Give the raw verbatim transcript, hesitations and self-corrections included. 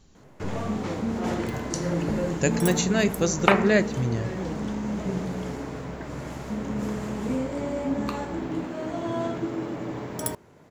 Так начинай поздравлять меня.